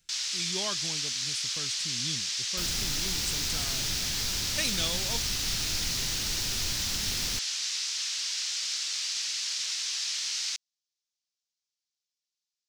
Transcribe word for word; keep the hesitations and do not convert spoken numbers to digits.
you are going up against the first team unit. The first team unit sometimes they know. Okay.